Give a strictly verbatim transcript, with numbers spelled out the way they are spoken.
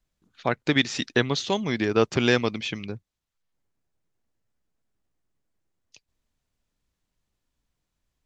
Farklı birisi. Emma Stone muydu ya da hatırlayamadım şimdi.